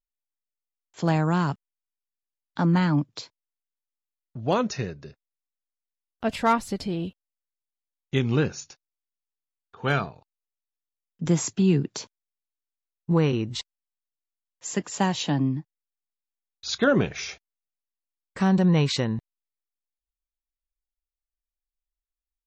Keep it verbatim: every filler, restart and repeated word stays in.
Flare up. Amount. Wanted. Atrocity. Enlist. Quell. Dispute. Wage. Succession. Skirmish. Condemnation.